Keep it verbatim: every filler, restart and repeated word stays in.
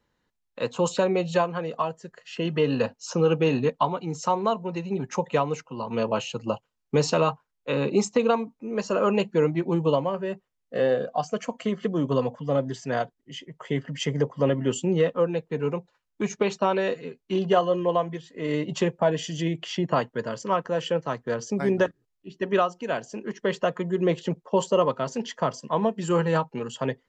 E, sosyal medyanın hani artık şey belli, sınırı belli ama insanlar bunu dediğin gibi çok yanlış kullanmaya başladılar. Mesela e, Instagram mesela örnek veriyorum bir uygulama ve e, aslında çok keyifli bir uygulama kullanabilirsin eğer ş- keyifli bir şekilde kullanabiliyorsun. Niye? Örnek veriyorum. Üç beş tane e, ilgi alanının olan bir e, içerik paylaşıcı kişiyi takip edersin, arkadaşlarını takip edersin. Aynen. Günde işte biraz girersin, üç beş dakika gülmek için postlara bakarsın, çıkarsın. Ama biz öyle yapmıyoruz. Hani